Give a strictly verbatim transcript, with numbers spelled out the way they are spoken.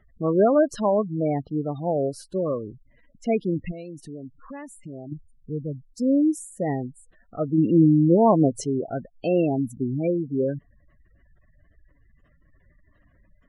Marilla told Matthew the whole story, taking pains to impress him with a due sense of the enormity of Anne's behavior.